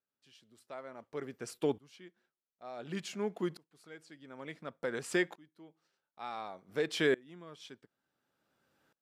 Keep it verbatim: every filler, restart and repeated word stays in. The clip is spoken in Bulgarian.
че ще доставя на първите сто души а, лично, които в последствие ги намалих на петдесет, които а, вече имаше